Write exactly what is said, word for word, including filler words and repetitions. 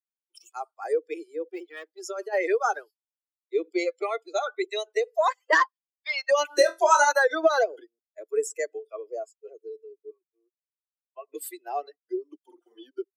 Rapaz, eu perdi, eu perdi um episódio aí, viu, Barão? Eu perdi um episódio, eu perdi uma temporada. Perdi uma temporada, viu, Barão? É por isso que é bom, cara, ver as coisas do, do, do, do, do final, né? Ganhando por comida.